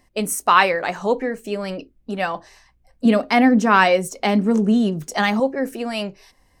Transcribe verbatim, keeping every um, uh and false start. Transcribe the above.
inspired. I hope you're feeling, you know, you know, energized and relieved. And I hope you're feeling